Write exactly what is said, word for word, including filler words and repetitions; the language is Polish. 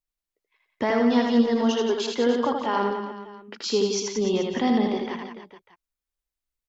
Pełnia winy może być tylko tam, gdzie istnieje premedytacja.